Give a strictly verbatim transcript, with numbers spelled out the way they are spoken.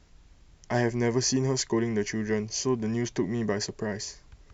I have never seen her scolding the children so the news took me by surprise